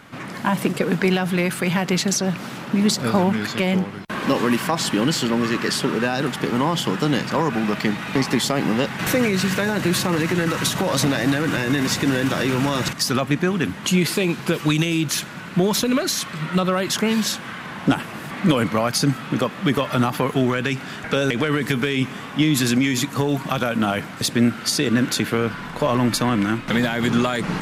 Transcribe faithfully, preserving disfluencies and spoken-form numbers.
I think it would be lovely if we had it as a music as hall a music again. Hall. Not really fussed, to be honest, as long as it gets sorted out. It looks a bit of an eyesore, doesn't it? It's horrible looking. Needs to do something with it. The thing is, if they don't do something, they're going to end up with squatters and that in there, aren't they? And then it's going to end up even worse. It's a lovely building. Do you think that we need more cinemas? Another eight screens? No. Not in Brighton. We've got, we've got enough already. But whether it could be used as a music hall, I don't know. It's been sitting empty for quite a long time now. I mean, I would like